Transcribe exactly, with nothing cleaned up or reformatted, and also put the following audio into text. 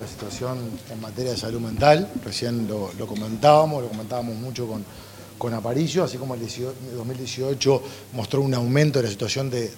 La situación en materia de salud mental, recién lo, lo comentábamos, lo comentábamos mucho con, con Aparicio, así como el dos mil dieciocho mostró un aumento de la situación de,